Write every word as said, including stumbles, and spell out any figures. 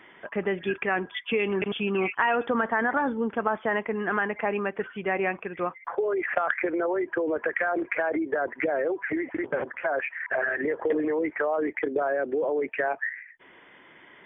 کە دەستگیرکران چێن و چین و ئایا تۆمەتانە ڕاست بوون کە باسییانەکردن ئەمانە کاری مەترسیداریان کردووە؟ خۆی ساختکردنەوەی تۆمەتەکان کاری دادگایە و پێویستی دادگاش لێکۆڵینەوەی تەواوی کردایە بۆ ئەوەی کە